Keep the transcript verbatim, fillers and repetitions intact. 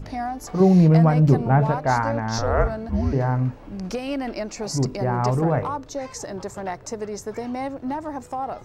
พรุ่งนี้เป็นวันหยุดราชการนะยังgain an interest in different objects and different activities that they may never have thought of.